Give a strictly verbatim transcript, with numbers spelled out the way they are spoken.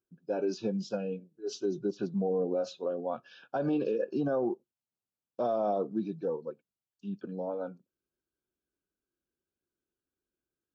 that is him saying, this is, this is more or less what I want. I mean, it, you know, uh, we could go like deep and long on